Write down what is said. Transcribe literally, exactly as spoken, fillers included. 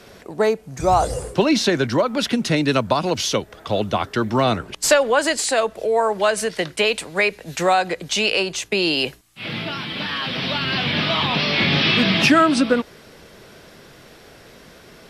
rape drug. Police say the drug was contained in a bottle of soap called Doctor Bronner's. So was it soap or was it the date rape drug G H B? The germs have been